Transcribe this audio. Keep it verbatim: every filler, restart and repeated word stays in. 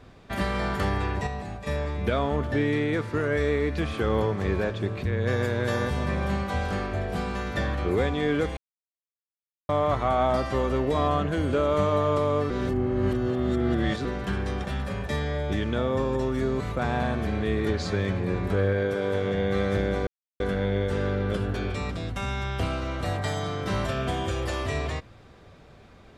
Don't be afraid to show me that you care. When you look in your heart for the one who loves you, you know you'll find me singing there.